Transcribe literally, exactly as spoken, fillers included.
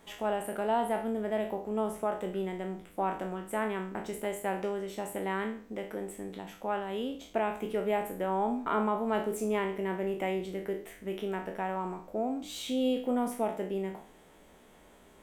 Școala Săcălazi, având în vedere că o cunosc foarte bine de foarte mulți ani, am, acesta este al douăzeci și șaselea an de când sunt la școală aici, practic e o viață de om. Am avut mai puțini ani când am venit aici decât vechimea pe care o am acum și cunosc foarte bine